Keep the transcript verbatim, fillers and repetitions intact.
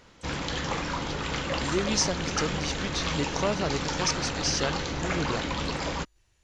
Lewis Hamilton dispute l'épreuve avec un casque spécial bleu et blanc.